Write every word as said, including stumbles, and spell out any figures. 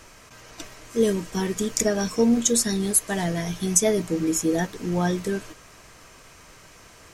Leopardi trabajó muchos años para la agencia de publicidad Waldorf.